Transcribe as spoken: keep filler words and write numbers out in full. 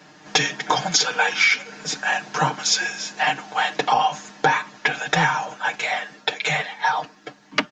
did consolations and promises, and went off back to the town again to get help.